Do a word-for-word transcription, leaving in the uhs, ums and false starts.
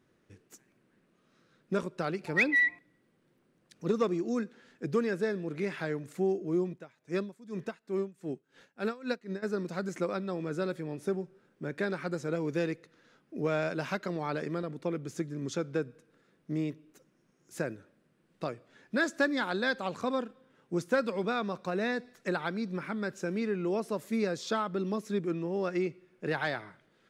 ناخد تعليق كمان. رضا بيقول الدنيا زي المرجيحه يوم فوق ويوم تحت، هي المفروض يوم تحت ويوم فوق. انا اقول لك ان هذا المتحدث لو انه ما زال في منصبه ما كان حدث له ذلك، ولحكموا على ايمان ابو طالب بالسجن المشدد مئة سنه. طيب ناس تانية علقت على الخبر واستدعوا بقى مقالات العميد محمد سمير اللي وصف فيها الشعب المصري بانه هو ايه؟ رعاع.